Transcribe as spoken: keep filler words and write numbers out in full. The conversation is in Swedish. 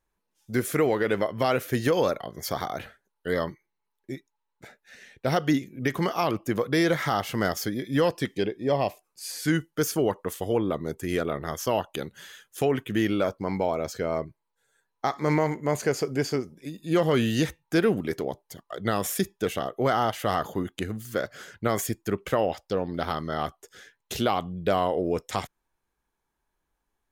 Du frågade varför gör han så här? Ja. Det här det kommer alltid vara, det är det här som är så, jag tycker, jag har haft supersvårt att förhålla mig till hela den här saken. Folk vill att man bara ska, men man, man ska, det är så, jag har ju jätteroligt åt när han sitter så här och är så här sjuk i huvudet. När han sitter och pratar om det här med att kladda och tappa